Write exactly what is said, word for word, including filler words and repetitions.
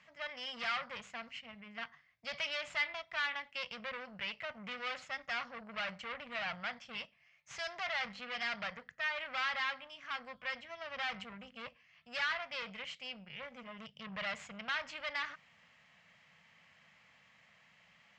ಅದರಲ್ಲಿ ಯಾವುದೇ ಸಂಶಯವಿಲ್ಲ. ಜೊತೆಗೆ ಸಣ್ಣ ಕಾರಣಕ್ಕೆ ಇಬ್ಬರು ಬ್ರೇಕಪ್ ಡಿವೋರ್ಸ್ ಅಂತ ಹೋಗುವ ಜೋಡಿಗಳ ಮಧ್ಯೆ ಸುಂದರ ಜೀವನ ಬದುಕ್ತಾ ಇರುವ ರಾಗಿಣಿ ಹಾಗೂ ಪ್ರಜ್ವಲ್ ಅವರ ಜೋಡಿಗೆ ಯಾರದೇ ದೃಷ್ಟಿ ಬೀಳದಿರಲಿ. ಇಬ್ಬರ ಸಿನಿಮಾ ಜೀವನ